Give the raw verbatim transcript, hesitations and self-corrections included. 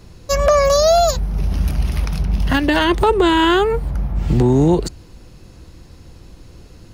Yang beli. Ada apa, Bang? Bu,